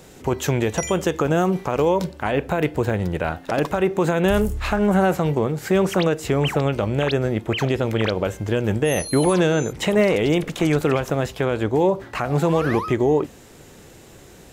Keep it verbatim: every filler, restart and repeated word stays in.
보충제 첫 번째 거는 바로 알파리포산입니다. 알파리포산은 항산화 성분, 수용성과 지용성을 넘나드는 이 보충제 성분이라고 말씀드렸는데, 요거는 체내 에이엠피케이 효소를 활성화시켜가지고 당 소모를 높이고